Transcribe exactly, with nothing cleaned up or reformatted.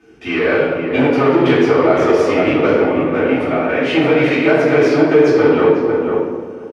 Introduceți o lasă C D pe unul pe livrare și verificați că sunteți pe loc.